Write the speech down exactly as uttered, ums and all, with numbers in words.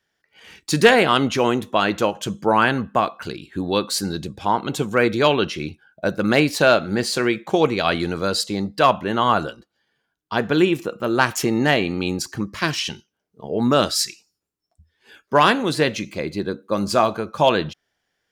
Today, I'm joined by Doctor Brian Buckley, who works in the Department of Radiology at the Mater Misericordiae University in Dublin, Ireland. I believe that the Latin name means compassion or mercy. Brian was educated at Gonzaga College